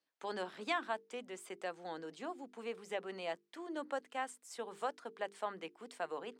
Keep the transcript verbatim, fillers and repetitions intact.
Pour ne rien rater de C'est à vous en audio, vous pouvez vous abonner à tous nos podcasts sur votre plateforme d'écoute favorite